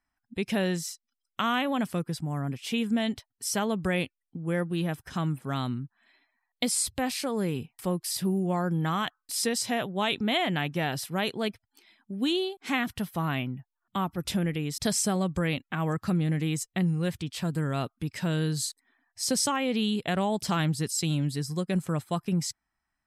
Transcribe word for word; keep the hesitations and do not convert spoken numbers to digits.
because I want to focus more on achievement, celebrate where we have come from, especially folks who are not cishet white men, I guess, right? Like, we have to find opportunities to celebrate our communities and lift each other up, because society at all times, it seems, is looking for a fucking